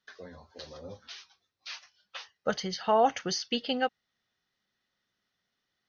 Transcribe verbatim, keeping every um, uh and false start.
Going off for my love. But his heart was speaking of